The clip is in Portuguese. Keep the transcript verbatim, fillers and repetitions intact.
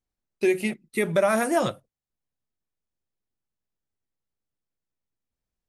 Teria que quebrar a janela.